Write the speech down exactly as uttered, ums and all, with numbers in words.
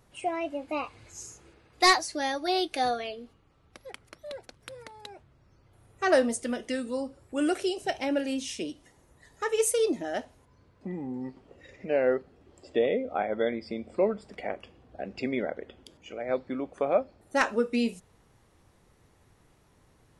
Try the Vex. That's where we're going. Hello, Mister McDougall. We're looking for Emily's sheep. Have you seen her? Hmm, no. Today I have only seen Florence the cat and Timmy Rabbit. Shall I help you look for her? That would be